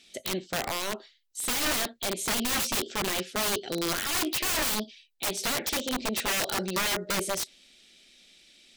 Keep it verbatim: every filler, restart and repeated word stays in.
and for all, sign up and save your seat for my free live training and start taking control of your business.